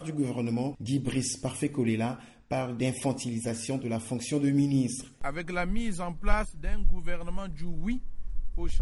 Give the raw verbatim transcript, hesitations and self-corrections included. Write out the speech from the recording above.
du gouvernement, dit Brice Parfait-Kolela, parle d'infantilisation de la fonction de ministre. Avec la mise en place d'un gouvernement du oui au